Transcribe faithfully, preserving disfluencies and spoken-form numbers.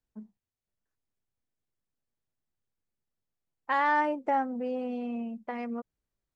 Ay, también, también